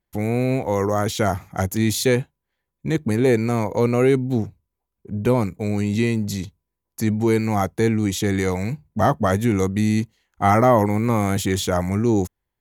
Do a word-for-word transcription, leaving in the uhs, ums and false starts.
fún ọ̀rọ̀ àṣà àti iṣẹ́ nípìnlẹ̀ náà ọ̀nàrẹ́bù Don Onyenji ti bu ẹnu àtẹ́ lu ìṣẹ̀lẹ̀ ọ̀hún pàápàá jùlọ bí ará ọ̀run náà ṣe ṣàmúlò